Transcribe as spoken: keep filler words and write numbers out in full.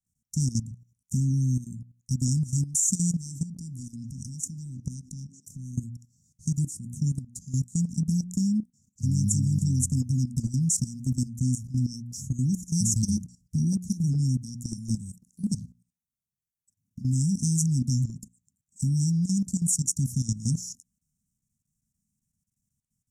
Ted, the again him saying everything but also about that for he gets recorded talking about them, and that's eventually what's going to bring him down, so I'm giving Viv more truth as that, but we'll cover more about that later. Okay. Now, as an adult, around nineteen sixty-five-ish,